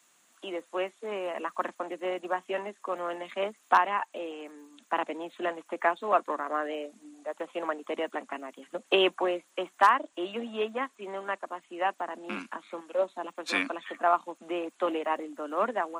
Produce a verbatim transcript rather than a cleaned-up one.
y después eh, las correspondientes derivaciones con O N Ges para eh, para Península en este caso, o al programa de, de atención humanitaria de Plan Canarias, ¿no? Eh, pues estar, ellos y ellas tienen una capacidad para mí mm. asombrosa, las personas sí. con las que trabajo, de tolerar el dolor, de aguantar